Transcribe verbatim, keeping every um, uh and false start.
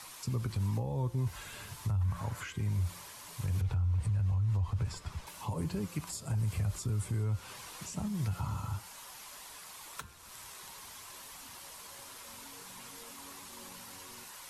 Aber bitte morgen nach dem Aufstehen, wenn du dann in der neuen Woche bist. Heute gibt's eine Kerze für Sandra.